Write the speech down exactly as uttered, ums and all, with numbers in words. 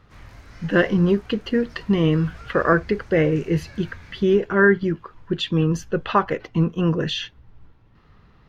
The Inuktitut name for Arctic Bay is Ikpiarjuk, which means "the pocket" in English.